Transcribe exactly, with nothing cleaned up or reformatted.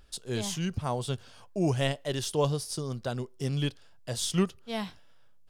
øh, yeah. sygepause. Uha, er det storhedstiden, der nu endeligt er slut. Ja.